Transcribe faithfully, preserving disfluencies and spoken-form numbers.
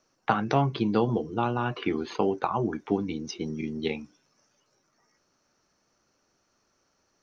但當見到無啦啦條數打回半年前原形